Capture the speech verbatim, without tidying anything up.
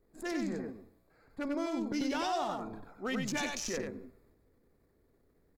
decision to move beyond rejection